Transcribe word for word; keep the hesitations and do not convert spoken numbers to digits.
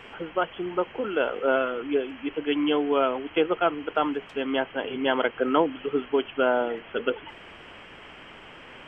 ህዝባችን በኩል የተገኘው ውጤት በጣም በጣም ደስ የሚያመረክን ነው። ብዙ ህዝቦች በ